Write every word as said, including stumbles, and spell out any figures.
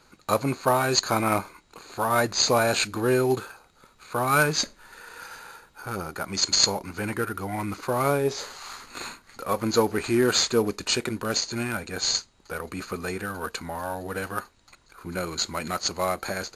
oven fries, kind of fried slash grilled fries. Uh, got me some salt and vinegar to go on the fries. The oven's over here, still with the chicken breast in it. I guess that'll be for later or tomorrow or whatever. Who knows? Might not survive past